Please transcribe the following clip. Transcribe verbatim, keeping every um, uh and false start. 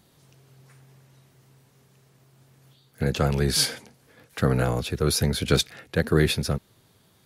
And in John Lee's terminology, those things are just decorations on